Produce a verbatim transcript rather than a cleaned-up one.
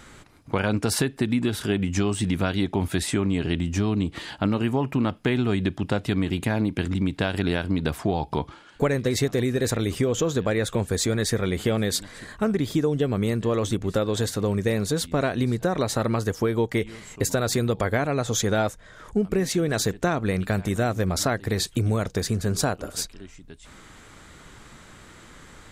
quarantasette leaders religiosi di varie confessioni e religioni hanno rivolto un appello ai deputati americani per limitare le armi da fuoco. cuarenta y siete líderes religiosos de varias confesiones y religiones han dirigido un llamamiento a los diputados estadounidenses para limitar las armas de fuego que están haciendo pagar a la sociedad un precio inaceptable en cantidad de masacres y muertes insensatas.